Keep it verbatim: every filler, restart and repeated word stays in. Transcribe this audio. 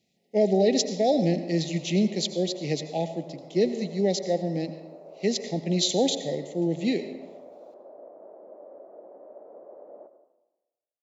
Well, the latest development is Eugene Kaspersky has offered to give the U S government his company's source code for review.